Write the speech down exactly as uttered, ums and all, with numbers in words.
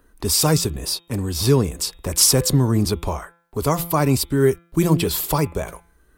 decisiveness, and resilience that sets Marines apart. With our fighting spirit, we don't just fight battle.